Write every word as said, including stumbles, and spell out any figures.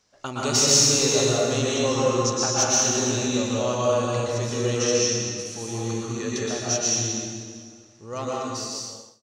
I'm guessing here that many problems actually need a hardware configuration for your computer to actually run this.